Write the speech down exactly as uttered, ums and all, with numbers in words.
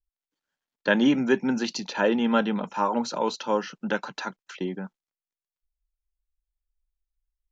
Daneben widmen sich die Teilnehmer dem Erfahrungsaustausch und der Kontaktpflege.